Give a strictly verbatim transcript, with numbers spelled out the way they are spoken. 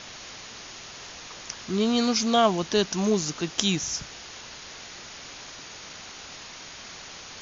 Мне не нужна вот эта музыка, кис.